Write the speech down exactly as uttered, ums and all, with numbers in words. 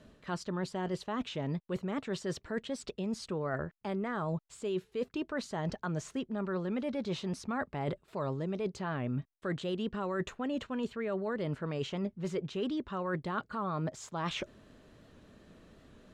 customer satisfaction with mattresses purchased in-store. And now, save fifty percent on the Sleep Number limited edition smart bed for a limited time. For J D Power twenty twenty-three award information, visit j d power dot com slash